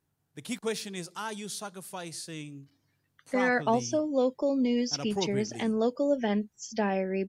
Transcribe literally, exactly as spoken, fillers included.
The key question is, are you sacrificing properly? There are also local news features and local events diary